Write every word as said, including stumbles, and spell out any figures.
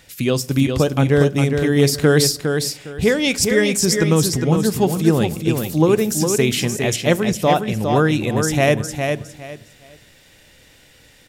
feels to be feels put, to be under put the under Imperious curse. curse. Harry experiences the most the wonderful, most wonderful feeling, feeling, a floating, a floating sensation, sensation as every as thought every and worry in his head, his head